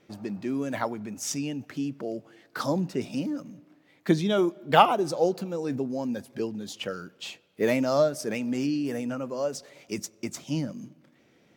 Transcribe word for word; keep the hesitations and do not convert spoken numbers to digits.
He's been doing, how we've been seeing people come to him. Because, you know, God is ultimately the one that's building his church. It ain't us, it ain't me, it ain't none of us. It's, it's him.